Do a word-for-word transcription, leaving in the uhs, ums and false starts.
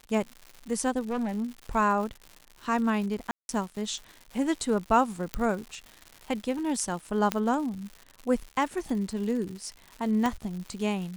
Yet this other woman, proud, high-minded, unselfish, hitherto above reproach, had given herself for love alone, with everything to lose and nothing to gain.